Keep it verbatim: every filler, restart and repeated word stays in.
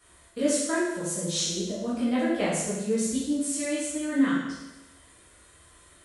"It is frightful," said she, "that one can never guess whether you are speaking seriously or not."